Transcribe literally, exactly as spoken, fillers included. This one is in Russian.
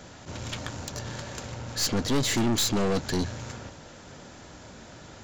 смотреть фильм снова ты.